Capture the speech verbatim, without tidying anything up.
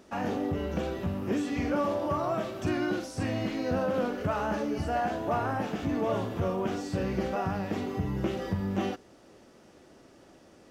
If you don't want to see her cry, is that why you won't go and say goodbye?